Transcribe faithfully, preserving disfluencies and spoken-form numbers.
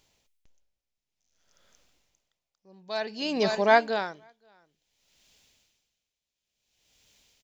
lamborghini хураган